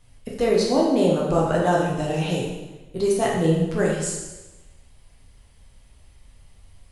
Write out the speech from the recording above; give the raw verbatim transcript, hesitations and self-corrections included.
If there is one name above another that I hate, it is that name Brace.